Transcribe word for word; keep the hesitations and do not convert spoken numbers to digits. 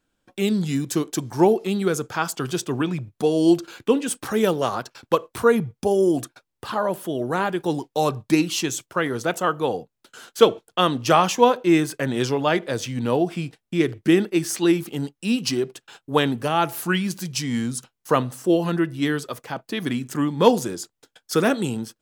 in you, to, to grow in you as a pastor, just a really bold, don't just pray a lot, but pray bold, powerful, radical, audacious prayers. That's our goal. So um, Joshua is an Israelite, as you know. He, he had been a slave in Egypt when God frees the Jews from four hundred years of captivity through Moses. So that means